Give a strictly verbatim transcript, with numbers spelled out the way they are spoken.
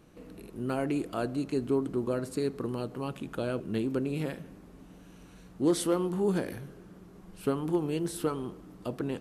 नाड़ी आदि के जोड़ जुगाड़ से परमात्मा की काया नहीं बनी है, वो स्वयंभू है। स्वयंभू मीन स्वयं अपने